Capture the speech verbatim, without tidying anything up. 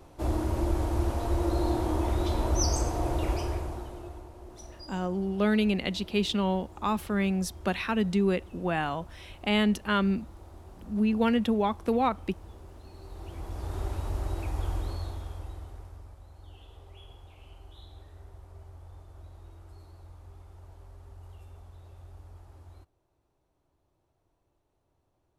Uh, learning and educational offerings, but how to do it well. And um, we wanted to walk the walk. Be-